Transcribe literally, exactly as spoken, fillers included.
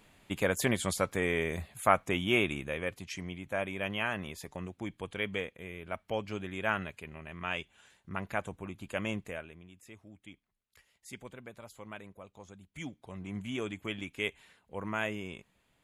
Dichiarazioni sono state fatte ieri dai vertici militari iraniani, secondo cui potrebbe eh, l'appoggio dell'Iran, che non è mai mancato politicamente alle milizie Houthi, si potrebbe trasformare in qualcosa di più con l'invio di quelli che ormai